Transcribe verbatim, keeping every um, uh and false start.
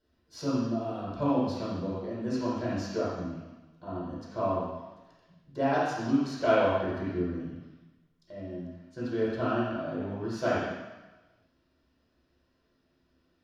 some uh, poems from the book, and this one kind of struck me. Um, it's called Dad's Luke Skywalker Figurine. And since we have time, I will recite it.